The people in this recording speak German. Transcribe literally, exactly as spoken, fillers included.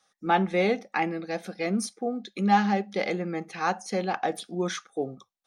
Man wählt einen Referenzpunkt innerhalb der Elementarzelle als Ursprung.